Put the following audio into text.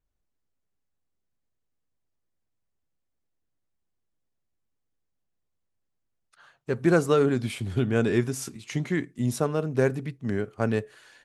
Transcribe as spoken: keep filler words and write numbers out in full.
Ya biraz daha öyle düşünüyorum. Yani evde s- çünkü insanların derdi bitmiyor. Hani